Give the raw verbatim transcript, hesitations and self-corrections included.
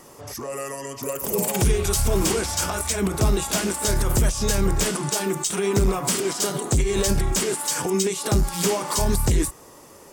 Jedes von Wish, als käme dann nicht eine Filter Fashion, mit der du deine Tränen erwischst, da du elendig bist und nicht an Dior kommst, ist